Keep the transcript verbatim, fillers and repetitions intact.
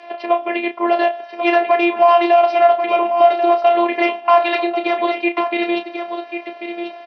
வெளியிட்டுள்ளது. இதன்படி மாநில அரசு நடத்தி வரும் மருத்துவக் கல்லூரிகளின் அகில இந்திய ஒதுக்கீட்டு பிரிவில் ஒதுக்கீட்டு பிரிவில்